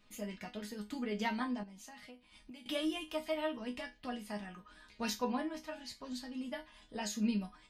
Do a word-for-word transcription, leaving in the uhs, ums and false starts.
del catorce de octubre ya manda mensaje de que ahí hay que hacer algo, hay que actualizar algo. Pues como es nuestra responsabilidad, la asumimos.